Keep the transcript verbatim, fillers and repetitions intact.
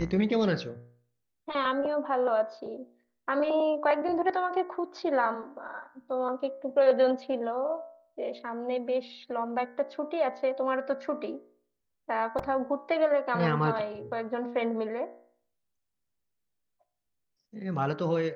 এই তুমি কেমন আছো? হ্যাঁ, আমিও ভালো আছি। আমি কয়েকদিন ধরে তোমাকে খুঁজছিলাম। আহ, তোমাকে একটু প্রয়োজন ছিল। যে সামনে বেশ লম্বা একটা ছুটি আছে, তোমারও তো ছুটি। তা কোথাও ঘুরতে গেলে হ্যাঁ, কেমন আমার হয়, কয়েকজন ফ্রেন্ড মিলে? এ, ভালো তো হয়।